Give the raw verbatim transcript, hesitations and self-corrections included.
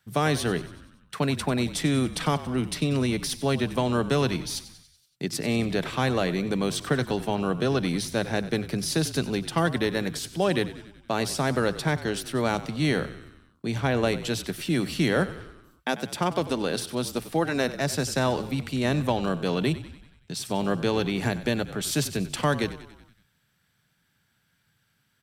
Visory, twenty twenty-two Top Routinely Exploited Vulnerabilities. It's aimed at highlighting the most critical vulnerabilities that had been consistently targeted and exploited by cyber attackers throughout the year. We highlight just a few here. At the top of the list was the Fortinet S S L V P N vulnerability. This vulnerability had been a persistent target